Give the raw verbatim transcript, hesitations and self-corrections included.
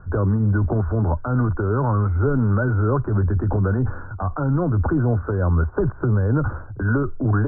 permis de confondre un auteur, un jeune majeur qui avait été condamné à un an de prison ferme. Cette semaine, le ou les